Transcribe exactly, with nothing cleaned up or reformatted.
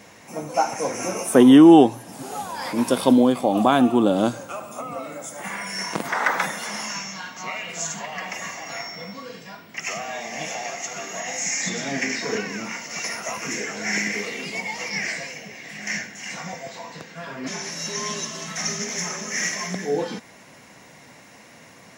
ฟิวมึงจะขโมยของบ้านกูเหรอโอ้